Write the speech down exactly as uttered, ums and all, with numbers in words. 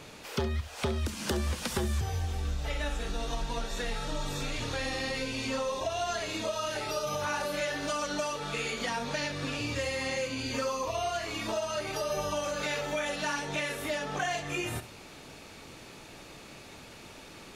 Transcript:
Ella hace todo por seducirme y yo voy, voy, voy, haciendo lo que ella me pide y yo voy, voy, voy, porque fue la que siempre quise.